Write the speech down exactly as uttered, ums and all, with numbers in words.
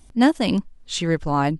"Nothing," she replied.